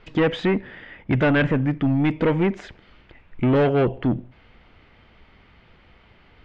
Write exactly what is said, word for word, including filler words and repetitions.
σκέψη ήταν να έρθει αντί του Μίτροβιτς λόγω του